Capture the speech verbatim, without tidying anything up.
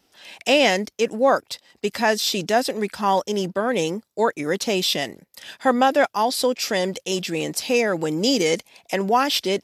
And it worked because she doesn't recall any burning or irritation. Her mother also trimmed Adrian's hair when needed and washed it